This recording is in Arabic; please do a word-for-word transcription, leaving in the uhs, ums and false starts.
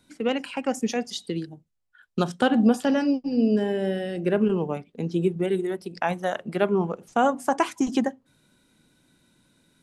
في بالك حاجه بس مش عايزه تشتريها. نفترض مثلا آه، جراب للموبايل، انت يجي في بالك دلوقتي عايزه جراب للموبايل، ففتحتي كده